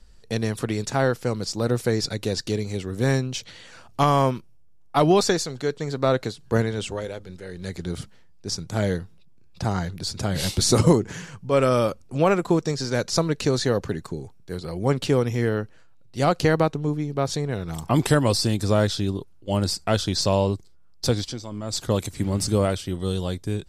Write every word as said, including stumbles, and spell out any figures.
And then for the entire film, it's Leatherface, I guess, getting his revenge. Um, I will say some good things about it because Brandon is right. I've been very negative this entire time, this entire episode. But uh, one of the cool things is that some of the kills here are pretty cool. There's a one kill in here. Do y'all care about the movie, about seeing it or no? I'm caring about seeing it because I actually want to, actually saw Texas Chainsaw Massacre like a few months ago. I actually really liked it.